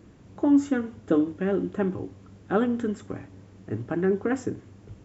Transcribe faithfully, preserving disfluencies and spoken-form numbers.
Kwan Siang Tng Temple, Ellington Square and Pandan Crescent